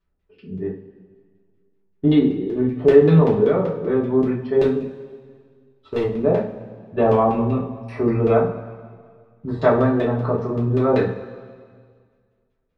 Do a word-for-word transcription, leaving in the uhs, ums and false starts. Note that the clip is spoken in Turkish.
Şimdi bir ritüelin oluyor ve bu ritüelin şeyinde devamını sürdüren dışarıdan gelen katılımcılar.